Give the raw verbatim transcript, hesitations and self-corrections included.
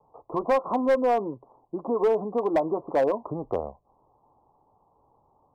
교착하려면 이렇게 왜 흔적을 남겼을까요? 그러니까요.